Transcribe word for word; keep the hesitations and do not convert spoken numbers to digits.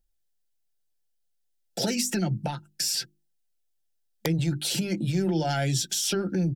placed in a box, and you can't utilize certain